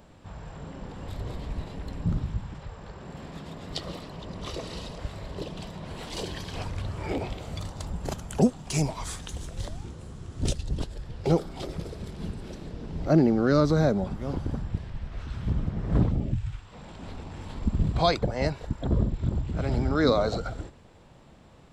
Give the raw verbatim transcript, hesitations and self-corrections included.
Oh, came off. Nope. I didn't even realize I had one. Go. Pike, man. I didn't even realize it.